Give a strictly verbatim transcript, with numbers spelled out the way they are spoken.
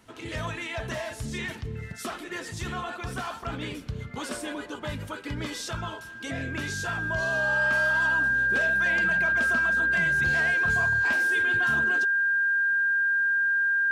Que eu iria desistir, só que destino é uma coisa pra mim, pois eu sei muito bem que foi quem me chamou, quem me chamou. Levei na cabeça, mas não desci, ei, meu foco é disseminar o grande